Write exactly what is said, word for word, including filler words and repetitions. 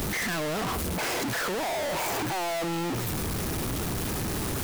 Oh, well. Cool. Um,